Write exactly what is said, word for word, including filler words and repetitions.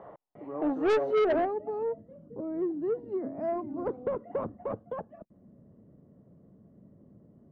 Is this your elbow? Or is this your elbow?